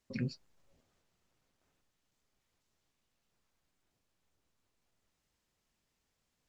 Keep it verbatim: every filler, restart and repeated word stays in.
otros.